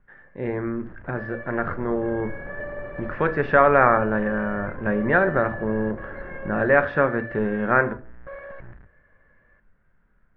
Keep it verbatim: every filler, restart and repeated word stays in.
אז אנחנו נקפוץ ישר לעניין, ואנחנו נעלה עכשיו את רן.